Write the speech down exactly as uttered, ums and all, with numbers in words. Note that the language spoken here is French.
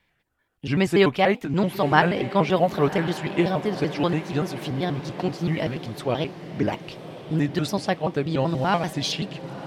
Je m'essaye au kite, non sans mal, et quand je rentre à l'hôtel, je suis éreinté de cette journée qui vient de se finir, mais qui continue avec une soirée black. On est deux cent cinquante habillés en noir, assez chic.